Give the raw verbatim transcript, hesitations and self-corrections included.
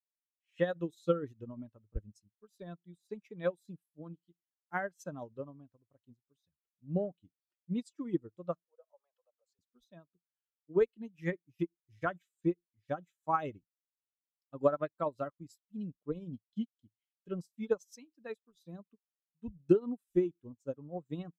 Shadow Surge dano aumentado para vinte e cinco por cento e o Sentinel Symphonic Arsenal dano aumentado para quinze por cento. Monk, Mistweaver, toda a cura aumentada para seis por cento. Awakened Jadefire agora vai causar com Spinning Crane Kick, transfira cento e dez por cento do dano feito, antes era noventa